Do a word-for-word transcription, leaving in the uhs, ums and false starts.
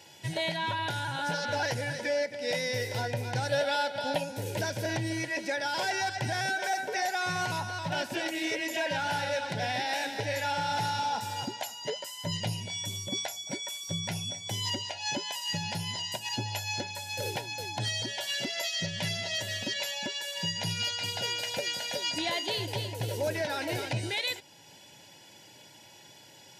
सदा हृदय के अंदर रखूं तस्वीर जड़ाए प्रेम तेरा, तस्वीर जड़ाए प्रेम तेरा। बोले रानी